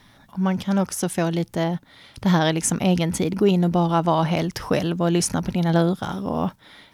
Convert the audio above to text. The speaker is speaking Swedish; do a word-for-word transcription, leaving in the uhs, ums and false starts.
Och man kan också få lite, det här är liksom egen tid, gå in och bara vara helt själv och lyssna på dina lurar och